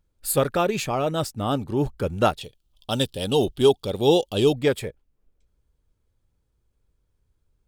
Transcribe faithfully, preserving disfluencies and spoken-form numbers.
સરકારી શાળાના સ્નાનગૃહ ગંદા છે અને તેનો ઉપયોગ કરવો અયોગ્ય છે.